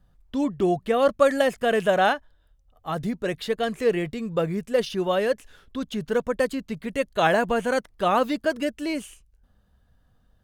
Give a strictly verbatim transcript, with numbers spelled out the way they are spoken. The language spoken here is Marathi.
तू डोक्यावर पडलायस का रे जरा? आधी प्रेक्षकांचे रेटिंग बघितल्याशिवायच तू चित्रपटाची तिकिटे काळ्या बाजारात का विकत घेतलीस?